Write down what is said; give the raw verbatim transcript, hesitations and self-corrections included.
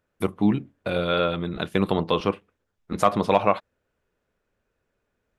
ليفربول آه، من ألفين وتمنتاشر، من ساعه ما صلاح راح